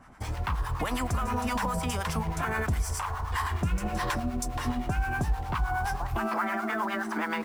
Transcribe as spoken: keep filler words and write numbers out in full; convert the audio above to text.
When you come, you go see your true purpose. One of your ways, me make